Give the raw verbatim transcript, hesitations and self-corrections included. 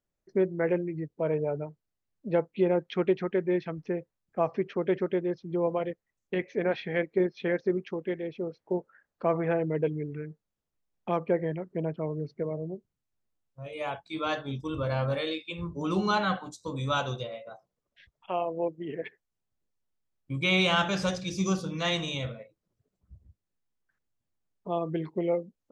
इसमें मेडल नहीं जीत पा रहे ज़्यादा। जबकि है ना छोटे छोटे देश हमसे, काफ़ी छोटे छोटे देश जो हमारे एक है ना शहर के शहर से भी छोटे देश है, उसको काफ़ी सारे मेडल मिल रहे हैं। आप क्या कहना कहना चाहोगे उसके बारे में? भाई आपकी बात बिल्कुल बराबर है, लेकिन बोलूंगा ना कुछ तो विवाद हो जाएगा। हाँ वो भी है। क्योंकि यहाँ पे सच किसी को सुनना ही नहीं है भाई। हाँ बिल्कुल। अब